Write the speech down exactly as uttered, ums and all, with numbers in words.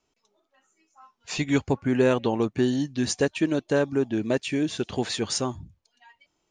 Figure populaire dans le pays, deux statues notables de Matthieu se trouvent sur St.